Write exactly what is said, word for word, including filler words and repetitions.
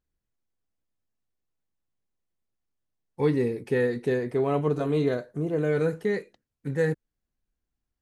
Oye, qué, qué, qué bueno por tu amiga. Mira, la verdad es que